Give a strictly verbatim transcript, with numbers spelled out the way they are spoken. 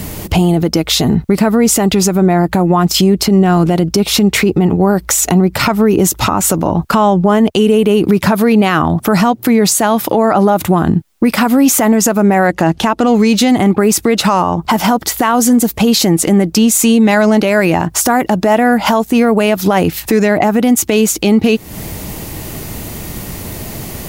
Pain of addiction. Recovery Centers of America wants you to know that addiction treatment works and recovery is possible. Call one eight eight eight recovery now for help for yourself or a loved one. Recovery Centers of America, Capital Region and Bracebridge Hall have helped thousands of patients in the D C, Maryland area start a better, healthier way of life through their evidence-based inpatient